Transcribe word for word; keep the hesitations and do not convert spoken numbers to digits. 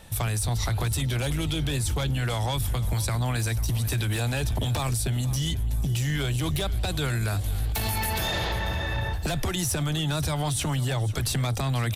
Enfin, les centres aquatiques de l'Aglo deux B soignent leur offre concernant les activités de bien-être. On parle ce midi du yoga paddle. La police a mené une intervention hier au petit matin dans le